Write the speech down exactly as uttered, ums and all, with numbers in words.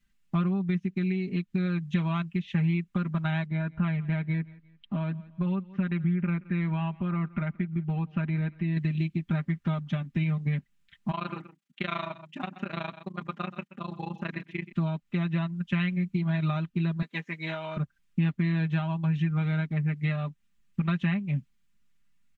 और वो बेसिकली एक जवान के शहीद पर बनाया गया था, इंडिया गेट। और बहुत सारे भीड़ रहते हैं वहां पर, और ट्रैफिक भी बहुत सारी रहती है। दिल्ली की ट्रैफिक तो आप जानते ही होंगे। और क्या आप जान आपको मैं बता सकता हूँ बहुत सारी चीज, तो आप क्या जानना चाहेंगे कि मैं लाल किला में कैसे गया, और या फिर जामा मस्जिद वगैरह कैसे गया, आप सुनना चाहेंगे?